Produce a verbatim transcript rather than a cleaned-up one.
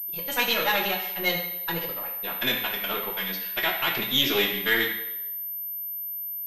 hit this idea or that idea, and then I make it look all right. Yeah, and then I think another cool thing is, like, I, I can easily be very